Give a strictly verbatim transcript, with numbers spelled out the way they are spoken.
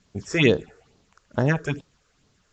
You see it. I have to